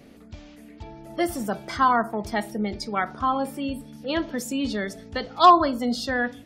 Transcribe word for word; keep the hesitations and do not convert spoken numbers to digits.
This is a powerful testament to our policies and procedures that always ensure